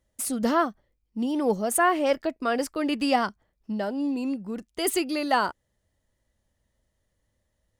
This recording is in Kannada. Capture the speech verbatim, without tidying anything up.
ಸುಧಾ, ನೀನು ಹೊಸ ಹೇರ್ ಕಟ್ ಮಾಡಿಸ್ಕೊಂಡಿದೀಯ! ನಂಗ್ ನಿನ್ ಗುರ್ತೇ ಸಿಗ್ಲಿಲ್ಲ!